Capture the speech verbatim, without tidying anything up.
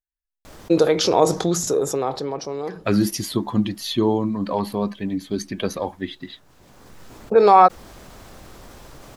direkt schon aus der Puste ist, so nach dem Motto, ne? Also ist dir so Kondition und Ausdauertraining, so ist dir das auch wichtig? Genau.